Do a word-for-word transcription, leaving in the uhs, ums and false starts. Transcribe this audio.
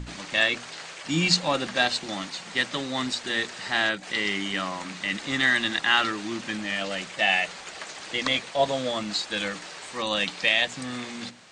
okay? These are the best ones. Get the ones that have a um, an inner and an outer loop in there like that. They make other ones that are for like bathrooms,